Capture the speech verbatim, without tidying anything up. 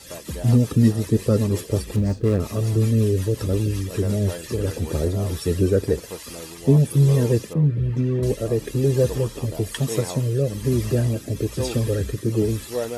Donc n'hésitez pas dans l'espace commentaire à me donner votre avis justement sur la comparaison de ces deux athlètes. Et on finit avec une vidéo avec les athlètes qui ont fait sensation lors des dernières compétitions dans la catégorie